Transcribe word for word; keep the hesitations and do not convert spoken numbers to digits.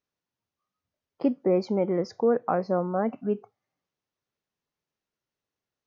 Kidd-based middle school also merged with